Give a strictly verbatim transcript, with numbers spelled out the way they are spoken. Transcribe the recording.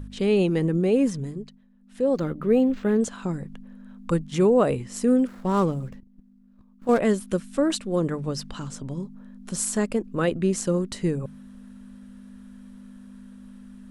Shame and amazement filled our green friend's heart, but joy soon followed. For as the first wonder was possible, the second might be so too.